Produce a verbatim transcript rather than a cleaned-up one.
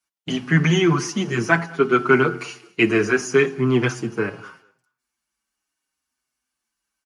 Il publie aussi des actes de colloques et des essais universitaires.